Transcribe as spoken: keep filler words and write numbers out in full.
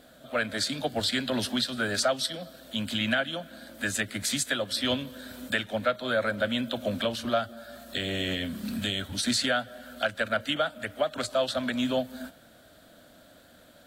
cuarenta y cinco por ciento los juicios de desahucio inquilinario desde que existe la opción del contrato de arrendamiento con cláusula eh, de justicia alternativa. De cuatro estados han venido